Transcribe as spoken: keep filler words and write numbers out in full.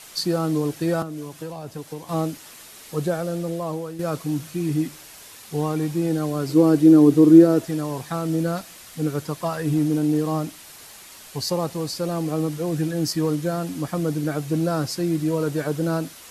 الصيام والقيام وقراءة القرآن، وجعلنا الله وإياكم فيه والدينا وأزواجنا وذرياتنا وأرحامنا من عتقائه من النيران. والصلاة والسلام على المبعوث الإنس والجان محمد بن عبد الله سيد ولد عدنان